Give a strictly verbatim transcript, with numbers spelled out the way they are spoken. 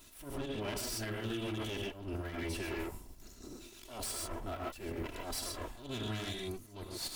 for Midwest, I really want to get Elden Ring too. Also, not two, but also. Elden Ring looks